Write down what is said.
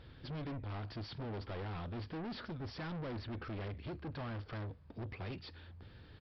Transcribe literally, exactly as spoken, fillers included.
These moving parts, as small as they are, there's the risk that the sound waves we create hit the diaphragm or plate,